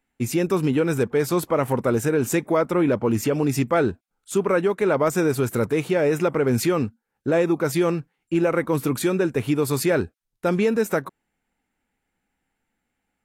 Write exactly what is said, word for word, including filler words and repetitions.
y cientos millones de pesos para fortalecer el C cuatro y la Policía Municipal. Subrayó que la base de su estrategia es la prevención, la educación y la reconstrucción del tejido social. También destacó